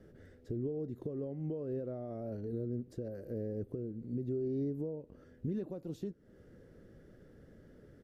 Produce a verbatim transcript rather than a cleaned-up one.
Cioè, l'uovo di Colombo era, era cioè, eh, quel medioevo millequattrocento.